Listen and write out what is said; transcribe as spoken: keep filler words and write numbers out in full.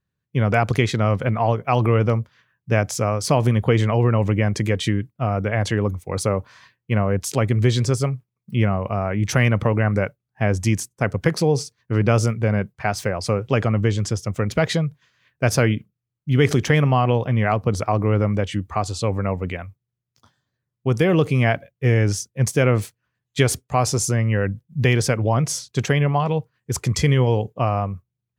you know, the application of an al- algorithm that's uh, solving an equation over and over again to get you uh, the answer you're looking for. So, you know, it's like in vision system, you know, uh, you train a program that has these type of pixels. If it doesn't, then it pass fail. So like on a vision system for inspection, that's how you, you basically train a model and your output is an algorithm that you process over and over again. What they're looking at is instead of just processing your data set once to train your model, it's continual um,